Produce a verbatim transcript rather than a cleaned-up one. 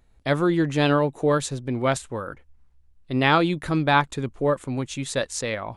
Ever your general course has been westward, and now you come back to the port from which you set sail.